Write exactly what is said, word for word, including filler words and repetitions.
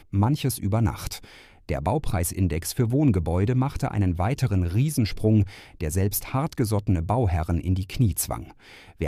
manches über Nacht. Der Baupreisindex für Wohngebäude machte einen weiteren Riesensprung, der selbst hartgesottene Bauherren in die Knie zwang. Wer